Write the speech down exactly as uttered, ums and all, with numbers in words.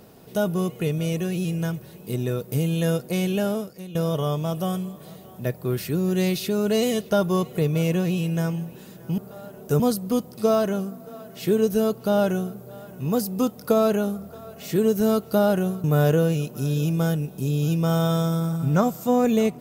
তব প্রেমেরই নাম এলো এলো এলো এলো রমাদান ডাকো সুরে সুরে তব প্রেমেরই নাম তো মজবুত করো শুদ্ধ করো মজবুত করো শুদ্ধ করো মারই ঈমান ঈমান নফলে